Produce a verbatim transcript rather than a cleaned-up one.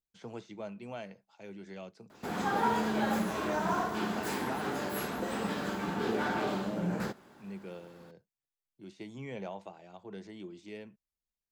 生活习惯，另外还有就是要增。那个有些音乐疗法呀，或者是有一些